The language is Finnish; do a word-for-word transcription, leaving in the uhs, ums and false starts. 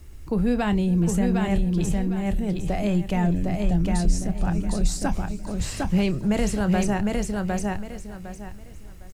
Kun hyvän ihmisen, hyvän merkki, ihmisen merkki, että ei käy tämmöisissä paikoissa. Hei, Meresilan Väsä, Meresilan Väsä.